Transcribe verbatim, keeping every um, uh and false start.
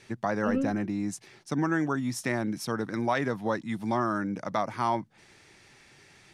by their mm-hmm. identities. So I'm wondering where you stand sort of in light of what you've learned about how